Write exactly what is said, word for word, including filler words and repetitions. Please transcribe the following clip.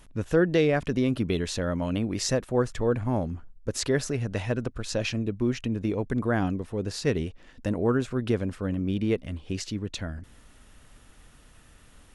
The third day after the incubator ceremony, we set forth toward home, but scarcely had the head of the procession debouched into the open ground before the city than orders were given for an immediate and hasty return.